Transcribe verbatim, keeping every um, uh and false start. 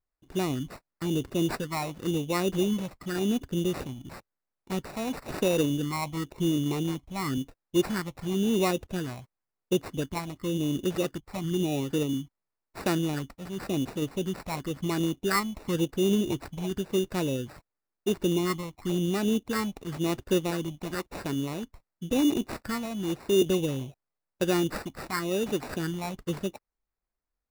plant, and it can survive in a wide range of climate conditions. At first showing the marble queen money plant, which have a creamy white color. Its botanical name is Epiphyllum. Sunlight is essential for this type of money plant for retaining its beautiful colors. If the marble queen money plant is not provided direct sunlight, then its color may fade away. Around six hours of sunlight is required.